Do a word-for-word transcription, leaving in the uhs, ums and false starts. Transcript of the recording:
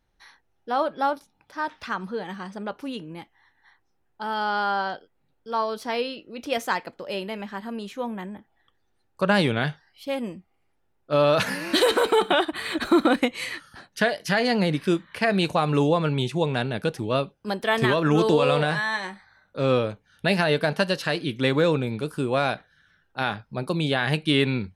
แล้วแล้วถ้าถามเผื่อนะคะสำหรับผู้หญิงเนี่ยเออเราใช้วิทยาศาสตร์กับตัวเองได้ไหมคะถ้ามีช่วงนั้นก็ได้อยู่นะเช่นเออ ใช้ใช้ยังไงดีคือแค่มีความรู้ว่ามันมีช่วงนั้นน่ะก็ถือว่าถือว่ารู้ตัวแล้วนะเออในขณะเดียวกันถ้าจะใช้อีกเลเวลนึงก็คือว่าอ่ะมันก็มียาให้กิน